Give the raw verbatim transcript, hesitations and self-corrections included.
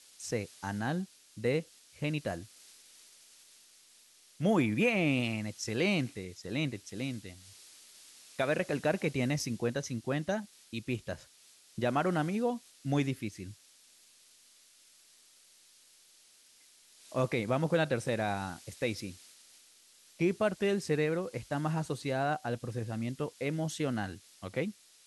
C, anal. D, genital. Muy bien, excelente, excelente, excelente. Cabe recalcar que tiene cincuenta cincuenta y pistas. Llamar a un amigo, muy difícil. Ok, vamos con la tercera, Stacy. ¿Qué parte del cerebro está más asociada al procesamiento emocional? ¿Ok?